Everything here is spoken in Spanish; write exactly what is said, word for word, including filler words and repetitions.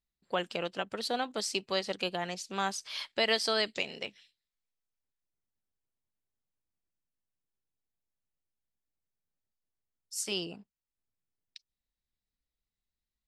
cualquier otra persona, pues sí puede ser que ganes más, pero eso depende. Sí,